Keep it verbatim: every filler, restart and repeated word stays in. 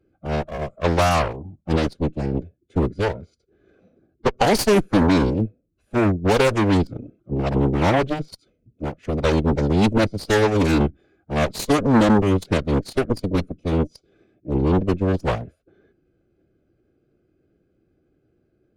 uh, uh, allow a nice weekend to exist. But also for me, for whatever reason, I'm not a numerologist, not sure that I even believe necessarily in uh, certain numbers having certain significance in an individual's life.